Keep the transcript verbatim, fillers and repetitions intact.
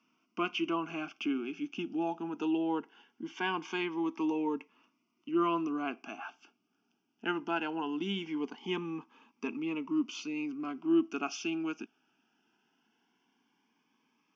But you don't have to. If you keep walking with the Lord, you found favor with the Lord, you're on the right path. Everybody, I want to leave you with a hymn that me and a group sings, my group that I sing with.